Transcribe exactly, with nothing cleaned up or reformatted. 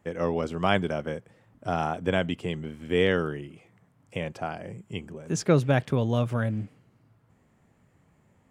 it or was reminded of it, uh, then I became very anti-England. This goes back to a Lovren